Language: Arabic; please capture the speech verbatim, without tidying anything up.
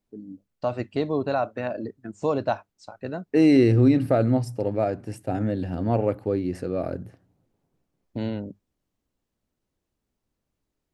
تحطها في الكيبل وتلعب بيها ل- من فوق لتحت، صح كده؟ ايه، وينفع المسطرة بعد تستعملها، مرة كويسة بعد. امم